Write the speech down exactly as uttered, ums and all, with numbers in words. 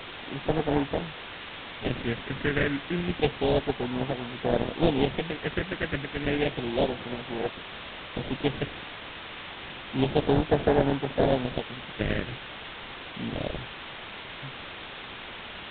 ¿Viste lo que dice? Así es, este era el único juego que teníamos a computadora. Bueno, y es que es cierto que también tenía celulares en el juego. Así que este... Y ese jueguito solamente estaba en esa computadora. Nada.